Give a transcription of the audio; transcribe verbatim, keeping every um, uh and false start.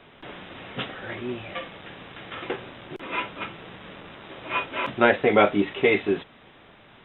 Pretty. The nice thing about these cases